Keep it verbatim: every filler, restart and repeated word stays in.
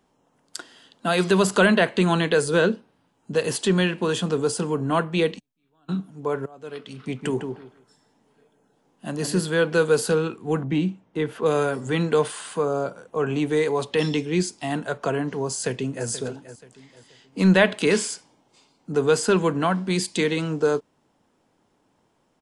Now if there was current acting on it as well, the estimated position of the vessel would not be at E P one but rather at E P two. And this is where the vessel would be if uh, wind of uh, or leeway was ten degrees and a current was setting as well. In that case, the vessel would not be steering the